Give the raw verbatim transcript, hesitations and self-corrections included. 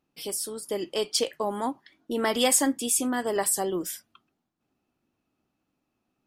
Jesús del Ecce Homo y María Santísima de la Salud.